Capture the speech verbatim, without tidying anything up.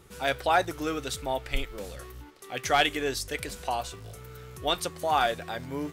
I applied the glue with a small paint roller. I tried to get it as thick as possible. Once applied, I moved